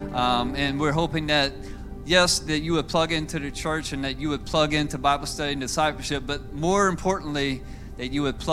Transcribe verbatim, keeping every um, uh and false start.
Um, and we're hoping that, yes, that you would plug into the church and that you would plug into Bible study and discipleship, but more importantly, that you would plug